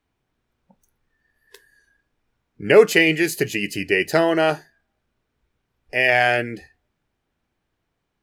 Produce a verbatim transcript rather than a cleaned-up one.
No changes to G T Daytona. And